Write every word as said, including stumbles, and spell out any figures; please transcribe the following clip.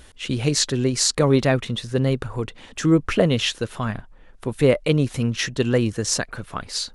She hastily scurried out into the neighborhood to replenish the fire, for fear anything should delay the sacrifice.